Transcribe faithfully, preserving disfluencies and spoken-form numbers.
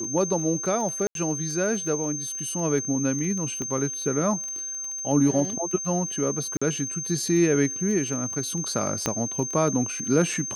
Moi, dans mon cas, en fait, j'envisage d'avoir une discussion avec mon ami dont je te parlais tout à l'heure, en lui Mhm. rentrant dedans, tu vois, parce que là, j'ai tout essayé avec lui et j'ai l'impression que ça ça rentre pas. Donc je suis- là, je suis prêt